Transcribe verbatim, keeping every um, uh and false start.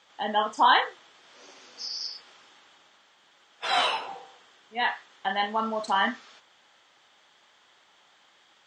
another time. Yeah, and then one more time.